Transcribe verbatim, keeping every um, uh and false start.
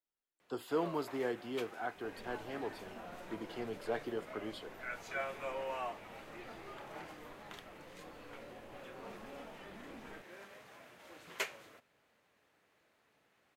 The film was the idea of actor Ted Hamilton, who became executive producer.